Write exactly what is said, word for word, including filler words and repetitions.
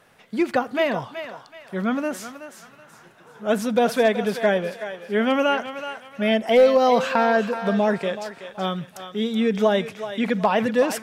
You've got mail. You've got mail. You remember this? Remember this? That's the best That's way I can describe, describe it. You remember that? Remember that? Man, A O L had the market. Um, you'd like, you could buy the disc.